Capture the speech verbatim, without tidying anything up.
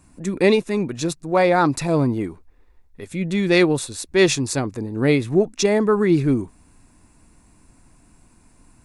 do anything but just the way I'm telling you. If you do, they will suspicion something and raise whoop jamboree hoo.